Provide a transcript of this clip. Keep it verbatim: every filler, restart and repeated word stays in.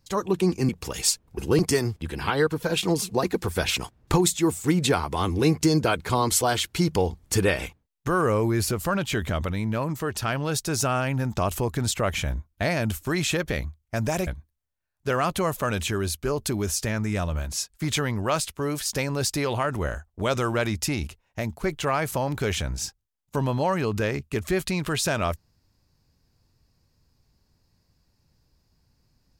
Start looking in place. With LinkedIn, you can hire professionals like a professional. Post your free job on linkedin.com slash people today. Burrow is a furniture company known for timeless design and thoughtful construction, and free shipping. And that, their outdoor furniture is built to withstand the elements, featuring rust-proof stainless steel hardware, weather-ready teak, and quick-dry foam cushions. For Memorial Day, get fifteen percent off.